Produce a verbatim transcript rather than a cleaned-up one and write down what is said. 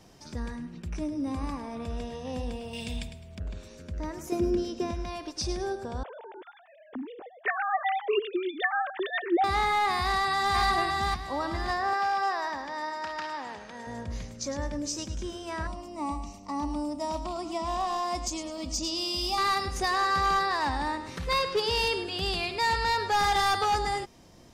던 그날에 밤새 네가 날 비추고 Oh I'm in love 조금씩 기억나 아무도 보여주지 않던 날 비밀 나만 바라보는